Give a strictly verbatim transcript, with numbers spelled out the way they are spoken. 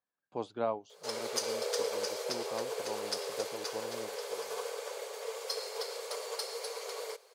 Postgraus en Dret Urbanístic i en Gestió Local per la Universitat Autònoma de Barcelona.